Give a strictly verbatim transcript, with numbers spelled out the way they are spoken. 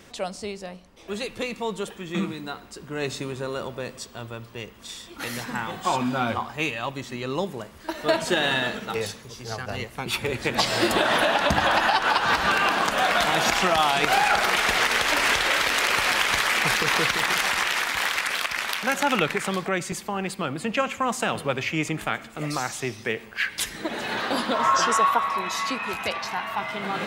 on Susie. Was it people just presuming that Gracie was a little bit of a bitch in the house? Oh, no. Not here, obviously, you're lovely. But, uh, that's yeah, she's sat here. Thank you. Nice try. Let's have a look at some of Gracie's finest moments and judge for ourselves whether she is, in fact, a yes. massive bitch. She's a fucking stupid bitch, that fucking one.